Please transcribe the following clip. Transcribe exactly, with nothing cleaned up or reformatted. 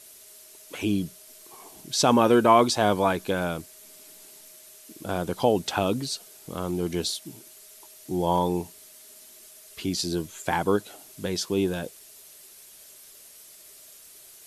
he, some other dogs have like, uh, uh, they're called tugs. Um, they're just long pieces of fabric, basically, that